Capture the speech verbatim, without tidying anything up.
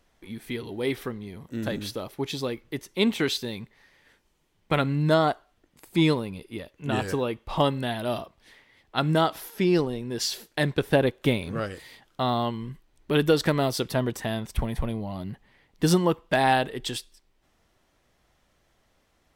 you feel away from you type mm-hmm. stuff, which is like, it's interesting, but I'm not feeling it yet. Not yeah. to like pun that up. I'm not feeling this empathetic game. Right. Um, but it does come out September tenth, twenty twenty-one. It doesn't look bad. It just,